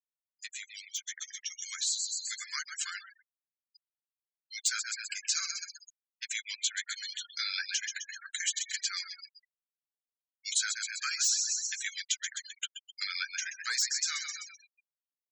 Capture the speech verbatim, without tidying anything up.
If you want to record your voice with a microphone, or to a guitar, if you want to record an electric or acoustic guitar, or to a bass, if you want to record an electric bass guitar,